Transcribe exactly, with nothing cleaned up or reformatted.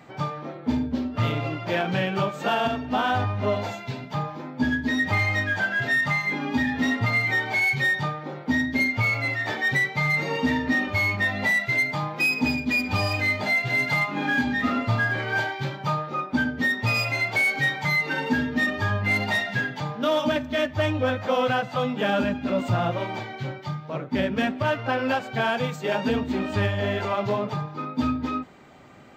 límpiame los zapatos. No ves que tengo el corazón ya destrozado, porque me faltan las caricias de un sincero amor.